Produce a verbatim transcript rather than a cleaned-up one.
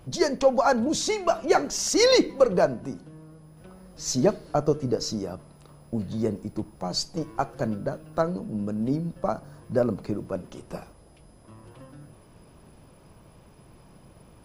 Ujian, cobaan, musibah yang silih berganti. Siap atau tidak siap, ujian itu pasti akan datang menimpa dalam kehidupan kita.